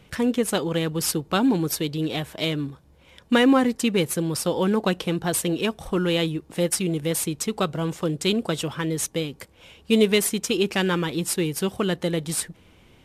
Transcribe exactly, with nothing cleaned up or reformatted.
Khanketsa ura ya bosupa mo Motsweding F M. Maemo a ritibetse moso ono kwa campuseng e kgolo ya Wits University kwa Braamfontein kwa Johannesburg. University e tla nama e tswetswe go latela ditshupetso